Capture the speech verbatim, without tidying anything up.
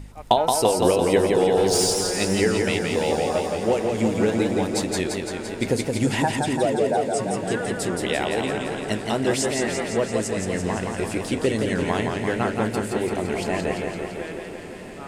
Also wrote your goals and your main goal of what you really want to do. Because you have to write it out to make it into reality and understand what is in your mind. If you keep it in your mind, you're not going to fully understand it.